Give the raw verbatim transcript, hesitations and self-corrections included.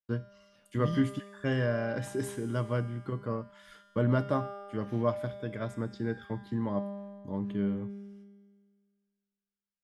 Tu vas plus Oui, filtrer euh, c'est- c'est la voix du coq euh, bah, le matin. Tu vas pouvoir faire tes grasses matinées tranquillement après. Donc, euh,